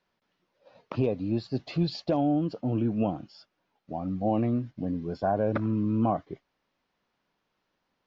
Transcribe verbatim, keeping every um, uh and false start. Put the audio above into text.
He had used the two stones only once, one morning when he was at a market.